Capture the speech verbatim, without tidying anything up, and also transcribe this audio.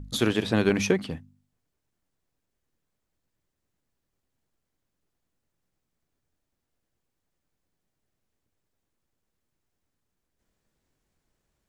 sürecesine dönüşüyor ki.